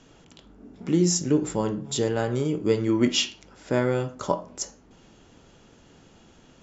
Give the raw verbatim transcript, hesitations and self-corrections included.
Please Look For Jelani when YOU REACH Farrer Court